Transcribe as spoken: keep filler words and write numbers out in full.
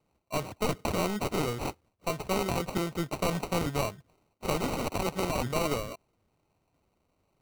I've checked downstairs. I'm starting to see if it's done turning on. So this is the thing I know that.